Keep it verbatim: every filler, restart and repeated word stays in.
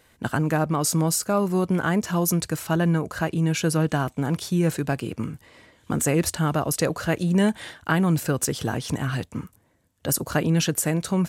Nach Angaben aus Moskau wurden tausend gefallene ukrainische Soldaten an Kiew übergeben. Man selbst habe aus der Ukraine einundvierzig Leichen erhalten. Das ukrainische Zentrum